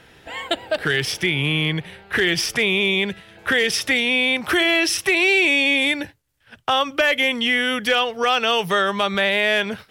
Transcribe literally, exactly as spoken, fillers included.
Christine, Christine, Christine, Christine. I'm begging you, don't run over my man.